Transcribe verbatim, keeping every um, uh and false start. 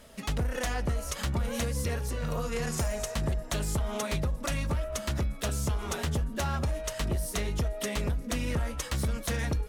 Paradise, мое сердце оверсайз. Это самый добрый вайб, это самое чудо. Если чё ты набирай, солнце